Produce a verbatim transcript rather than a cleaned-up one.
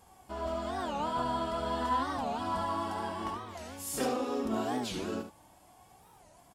So much